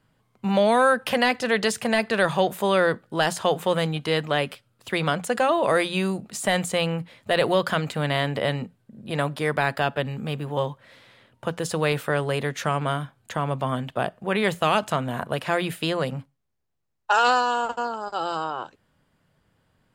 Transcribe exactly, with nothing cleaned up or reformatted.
more connected or disconnected or hopeful or less hopeful than you did like three months ago? Or are you sensing that it will come to an end and, you know, gear back up and maybe we'll put this away for a later trauma trauma bond? But what are your thoughts on that? Like, how are you feeling? Uh,